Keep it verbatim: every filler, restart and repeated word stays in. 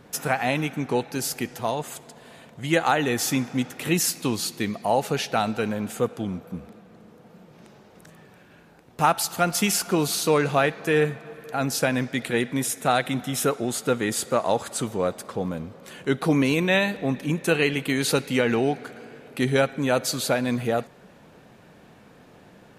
des dreieinigen Gottes getauft. Wir alle sind mit Christus, dem Auferstandenen, verbunden. Papst Franziskus soll heute an seinem Begräbnistag in dieser Ostervesper auch zu Wort kommen. Ökumene und interreligiöser Dialog gehörten ja zu seinen Herzen.